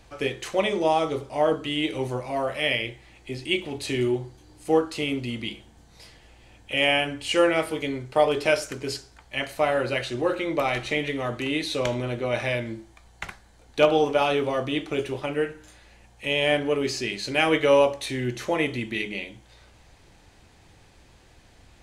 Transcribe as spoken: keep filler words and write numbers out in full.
that twenty log of R B over R A is equal to fourteen D B. And sure enough, we can probably test that this amplifier is actually working by changing R B. So I'm going to go ahead and double the value of R B, put it to one hundred, and what do we see? So now we go up to twenty D B gain.